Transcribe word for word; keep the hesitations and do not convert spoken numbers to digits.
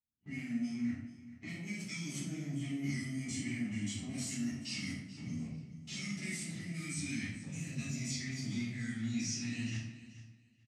Thanks for coming on today. Yeah, nothing serious with being here. I'm really excited.